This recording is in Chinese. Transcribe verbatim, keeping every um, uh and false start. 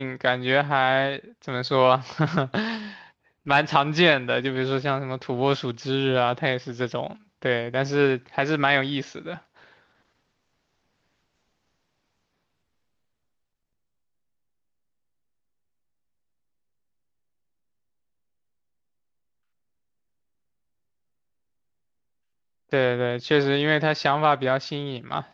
嗯，感觉还怎么说，蛮常见的。就比如说像什么土拨鼠之日啊，它也是这种。对，但是还是蛮有意思的。对对，确实，因为他想法比较新颖嘛，